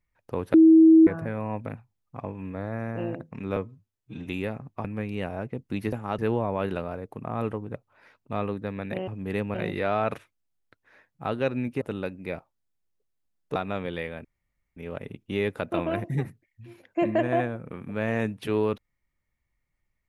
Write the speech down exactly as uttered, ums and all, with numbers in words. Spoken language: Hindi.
तो चल गए हाँ। थे वहाँ पे। अब मैं हम्म। मतलब लिया, और मैं ये आया कि पीछे से हाथ से वो आवाज़ लगा रहे, कुणाल रुक जा, कुणाल रुक जा। मैंने हम्म। अब मेरे मन में, हम्म। यार अगर इनके हाथ लग गया तो आना मिलेगा नहीं भाई, ये खत्म है। मैं मैं जोर